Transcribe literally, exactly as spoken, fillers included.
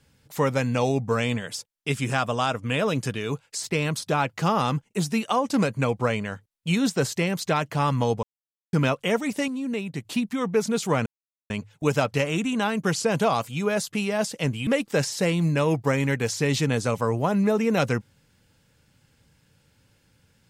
For the no-brainers. If you have a lot of mailing to do, Stamps dot com is the ultimate no-brainer. Use the Stamps dot com mobile to mail everything you need to keep your business running with up to eighty-nine percent off U S P S, and you make the same no-brainer decision as over one million other